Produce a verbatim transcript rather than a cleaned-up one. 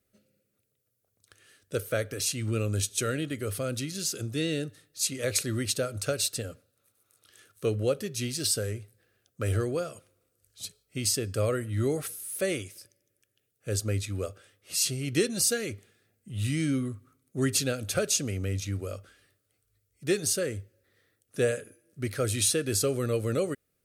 The fact that she went on this journey to go find Jesus, and then she actually reached out and touched him. But what did Jesus say made her well? He said, daughter, your faith has made you well. He didn't say, you reaching out and touching me made you well. He didn't say that because you said this over and over and over,